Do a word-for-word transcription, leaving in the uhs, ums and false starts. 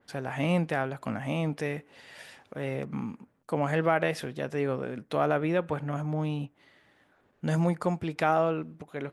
O sea, la gente, hablas con la gente. eh, Como es el bar, eso, ya te digo, de toda la vida, pues no es muy, no es muy complicado el- porque los